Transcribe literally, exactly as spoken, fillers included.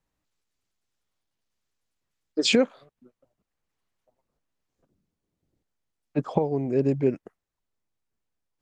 C'est sûr? Les trois rounds, elle est belle.